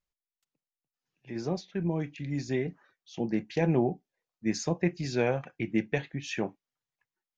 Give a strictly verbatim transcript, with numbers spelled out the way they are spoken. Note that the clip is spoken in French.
Les instruments utilisés sont des pianos, des synthétiseurs et des percussions.